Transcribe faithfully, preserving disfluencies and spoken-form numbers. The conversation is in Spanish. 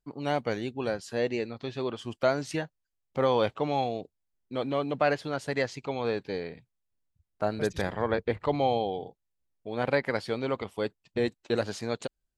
una película, serie, no estoy seguro, Sustancia, pero es como, no, no, no parece una serie así como de, te- tan de Pues, terror, es es como una recreación de lo que fue eh, el asesino